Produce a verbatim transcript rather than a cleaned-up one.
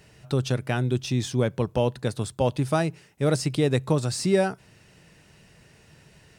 cercandoci su Apple Podcast o Spotify, e ora si chiede cosa sia.